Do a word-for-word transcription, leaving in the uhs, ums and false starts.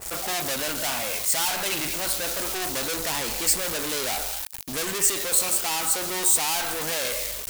को बदलता है। चार भाई लिटमस पेपर को बदलता है, किसमें बदलेगा? जल्दी से क्वेश्चन का आंसर दो। सार जो है